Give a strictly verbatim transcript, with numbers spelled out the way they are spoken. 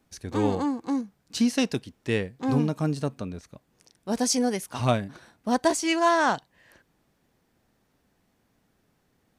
ですけど、うんうんうん、小さい時ってどんな感じだったんですか？うん、私のですか？はい、私は